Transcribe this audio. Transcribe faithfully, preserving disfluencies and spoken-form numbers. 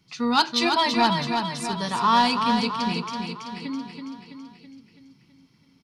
Structure my grammar so that I can dictate.